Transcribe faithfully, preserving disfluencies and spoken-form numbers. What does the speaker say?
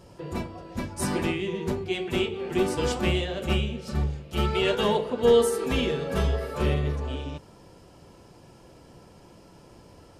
Das Glück im Leben ist so spärlich, gib mir doch, was mir noch fehlt.